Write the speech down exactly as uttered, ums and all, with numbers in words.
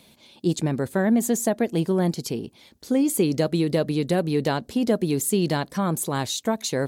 Each member firm is a separate legal entity. Please see w w w dot p w c dot com slash structure